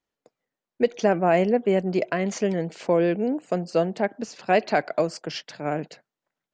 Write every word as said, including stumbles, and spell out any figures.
Mittlerweile werden die einzelnen Folgen von Sonntag bis Freitag ausgestrahlt.